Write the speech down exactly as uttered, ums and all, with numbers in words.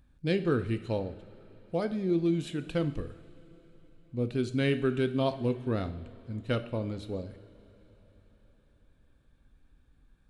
"Neighbor," he called, "why do you lose your temper?" But his neighbor did not look round and kept on his way.